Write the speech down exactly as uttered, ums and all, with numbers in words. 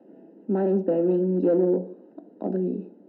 Mine is wearing yellow all the way.